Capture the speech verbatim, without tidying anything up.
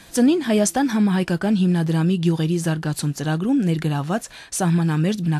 Ծնին Հայաստան համահայկական հիմնադրամի գյուղերի զարգացում ծրագրում ներգրավված սահմանամերձ